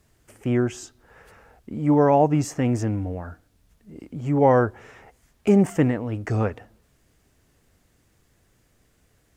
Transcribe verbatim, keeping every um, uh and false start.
fierce. You are all these things and more. You are infinitely good.